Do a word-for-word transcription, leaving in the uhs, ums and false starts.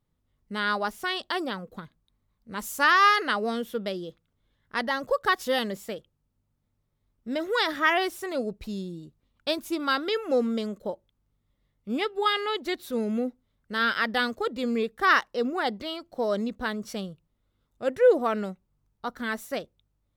na wasan anya nkwa, na saa na wɔn nso bɛyɛ. Adanko ka kyerɛɛ no sɛ, me ho ɛhare sene wo pii, enti ma me mmom me nkɔ. Nweboa no gye too mu, na adanko de mmirika a emu ɛden kɔɔ nnipa nkyɛn. Ɔduruu hɔ no, ɔkaa sɛ,